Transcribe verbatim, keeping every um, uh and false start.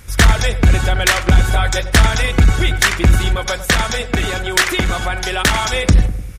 Scar me, anytime I love life start get carny. We keep it team up and stormy. Me and you team up and build an army.